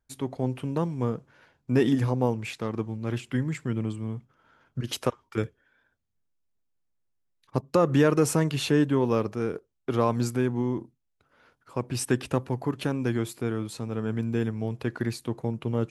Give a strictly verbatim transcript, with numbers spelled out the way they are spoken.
Kontu'ndan mı ne ilham almışlardı bunlar? Hiç duymuş muydunuz bunu? Bir kitaptı. Hatta bir yerde sanki şey diyorlardı. Ramiz Bey bu hapiste kitap okurken de gösteriyordu sanırım. Emin değilim. Monte Cristo Kontu'nu